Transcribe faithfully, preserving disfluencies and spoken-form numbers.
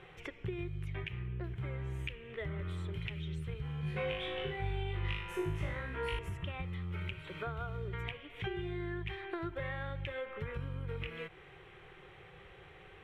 Just a bit of this and that. Sometimes you sing, play, sometimes you scat. Most of all, it's how you feel about the groove.